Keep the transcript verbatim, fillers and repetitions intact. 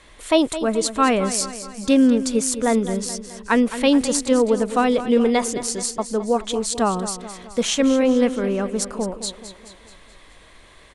Faint were his fires, dimmed his splendours, and fainter still were the violet luminescences of the watching stars, the shimmering livery of his court.